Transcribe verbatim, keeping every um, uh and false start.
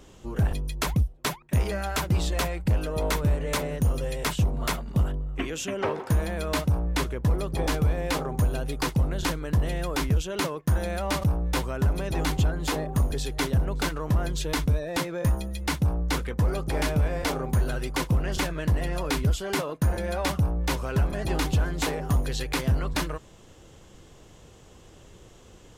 Ella dice que lo heredó de su mamá y yo se lo creo, porque por lo que veo rompe la disco con ese meneo y yo se lo creo. Ojalá me dé un chance, aunque sé que ella no cree en romance, baby, porque por lo que veo rompe la disco con ese meneo y yo se lo creo. Ojalá me dé un chance, aunque sé que ella no cree en romance.